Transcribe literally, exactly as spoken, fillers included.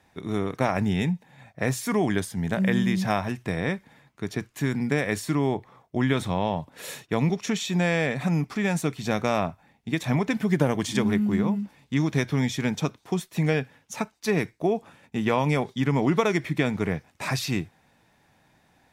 Z가 아닌 S로 올렸습니다. 음. 엘리자 할 때 그 Z인데 S로 올려서 영국 출신의 한 프리랜서 기자가 이게 잘못된 표기다라고 지적을 했고요. 음. 이후 대통령실은 첫 포스팅을 삭제했고 영의 이름을 올바르게 표기한 글을 다시